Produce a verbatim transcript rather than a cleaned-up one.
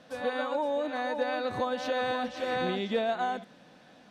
به اون دل خوشه میگه